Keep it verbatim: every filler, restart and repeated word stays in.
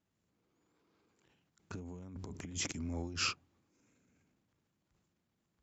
квн по кличке малыш